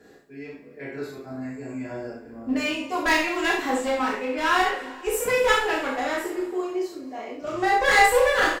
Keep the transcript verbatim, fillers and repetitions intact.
तो ये एड्रेस बताना है कि हम यहाँ जाते हैं। नहीं तो मैंने बोला हंसडे मार्केट, यार इसमें क्या फर्क पड़ता है, वैसे भी कोई नहीं सुनता है, तो मैं तो ऐसे ही ना